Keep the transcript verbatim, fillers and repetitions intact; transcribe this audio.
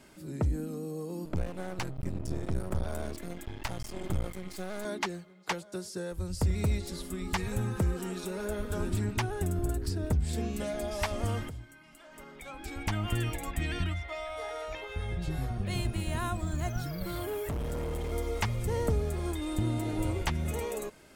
for you. When I look into your eyes, girl, I see love inside you. Cross the seven seas just for you, you deserve it. Don't you know you're exceptional? Don't you know you were beautiful? Baby, I will let you go.